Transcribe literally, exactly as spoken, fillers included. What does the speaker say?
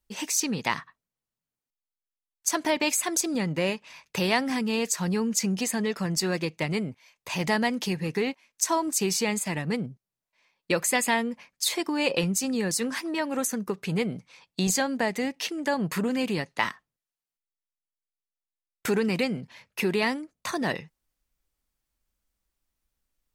핵심이다. 천팔백삼십 년대 대양항해 전용 증기선을 건조하겠다는 대담한 계획을 처음 제시한 사람은 역사상 최고의 엔지니어 중 한 명으로 손꼽히는 이전바드 킹덤 브루넬이었다. 브루넬은 교량, 터널,